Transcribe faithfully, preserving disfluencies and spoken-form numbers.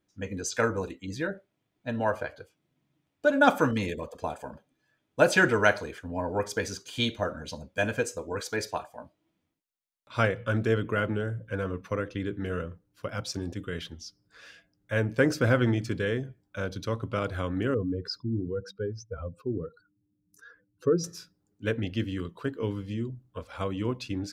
making discoverability easier and more effective. But enough from me about the platform. Let's hear directly from one of Workspace's key partners on the benefits of the Workspace platform. Hi, I'm David Grabner, and I'm a product lead at Miro for apps and integrations. And thanks for having me today uh, to talk about how Miro makes Google Workspace the hub for work. First, let me give you a quick overview of how your teams